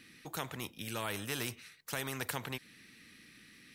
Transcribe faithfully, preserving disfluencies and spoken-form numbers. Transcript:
company Eli Lilly, claiming the company